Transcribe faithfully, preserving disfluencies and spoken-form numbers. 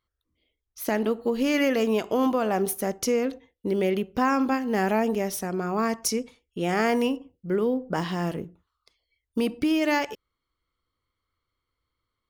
Sanduku hili lenye umbo la mstatili nimelipamba na rangi ya samawati, yaani bluu bahari. Mipira